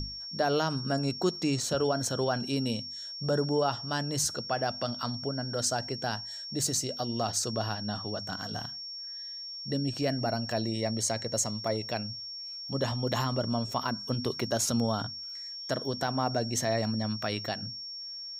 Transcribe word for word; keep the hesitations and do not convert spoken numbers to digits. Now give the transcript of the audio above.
dalam mengikuti seruan-seruan ini berbuah manis kepada pengampunan dosa kita di sisi Allah Subhanahu wa Ta'ala. Demikian barangkali yang bisa kita sampaikan. Mudah-mudahan bermanfaat untuk kita semua, terutama bagi saya yang menyampaikan.